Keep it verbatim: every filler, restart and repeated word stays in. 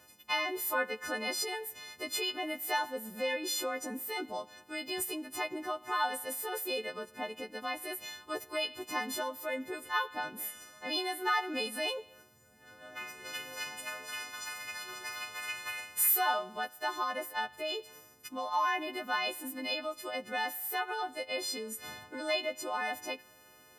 And for the clinicians, the treatment itself is very short and simple, reducing the technical prowess associated with predicate devices with great potential for improved outcomes. I mean, isn't that amazing? So, what's the hottest update? Well, our new device has been able to address several of the issues related to R F tech